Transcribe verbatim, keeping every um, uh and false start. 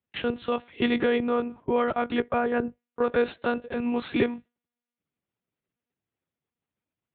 of Hiligaynon who are Aglipayan, Protestant and Muslim.